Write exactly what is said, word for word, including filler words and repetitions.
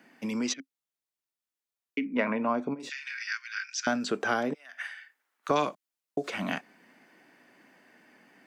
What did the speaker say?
อันนี้ไม่ใช่อย่างน้อยๆก็ไม่ใช่ในระยะเวลาสั้นสุดท้ายเนี่ยก็คู่แข่งอ่ะ